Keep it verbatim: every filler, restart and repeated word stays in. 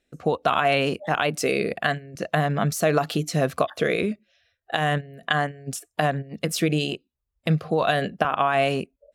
support that I that I do, and um, I'm so lucky to have got through. Um, and um, it's really important that I